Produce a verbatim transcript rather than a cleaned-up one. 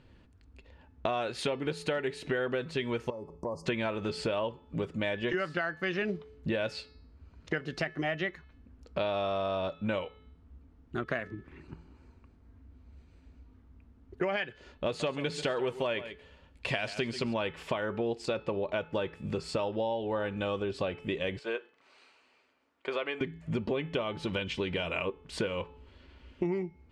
Uh, so I'm gonna start experimenting with like busting out of the cell with magic. Do you have dark vision? Yes. Do you have detect magic? Uh, no. Okay. Go ahead. Uh, so I'm gonna start with like casting some like fire bolts at the at like the cell wall where I know there's like the exit. Because I mean the the blink dogs eventually got out, so. Mm-hmm.